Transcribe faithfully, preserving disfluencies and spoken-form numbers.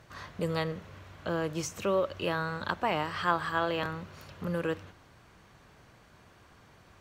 dengan uh, justru yang apa ya hal-hal yang menurut